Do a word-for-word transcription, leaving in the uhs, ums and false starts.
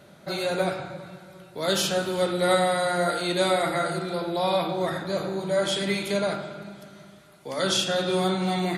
هادي له وأشهد أن لا إله إلا الله وحده لا شريك له وأشهد أن